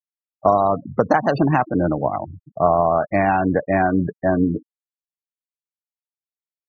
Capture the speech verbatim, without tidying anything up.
Uh, but that hasn't happened in a while. Uh, and, and, and